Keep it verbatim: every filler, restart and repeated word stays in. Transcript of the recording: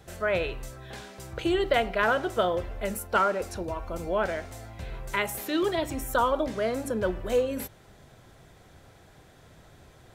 afraid. Peter then got on the boat and started to walk on water. As soon as he saw the winds and the waves